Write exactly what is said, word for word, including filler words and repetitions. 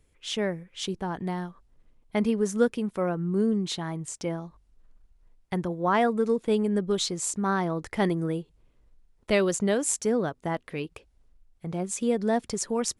Sure, she thought now, and he was looking for a moonshine still. And the wild little thing in the bushes smiled cunningly. There was no still up that creek, and as he had left his horse